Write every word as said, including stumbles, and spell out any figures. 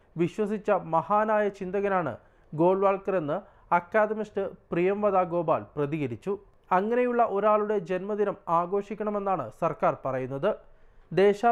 വിശ്വസിച്ച മഹാനായ ചിന്തകനാണ് ഗോൾവാൾക്കർ എന്ന് അക്കാദമിസ്റ്റ് പ്രിയംവദ ഗോപാൽ പ്രതികരിച്ചു. അങ്ങനെയുള്ള ഒരാളുടെ ജന്മദിനം ആഘോഷിക്കണമെന്നാണ് സർക്കാർ പറയുന്നത്. ദേശ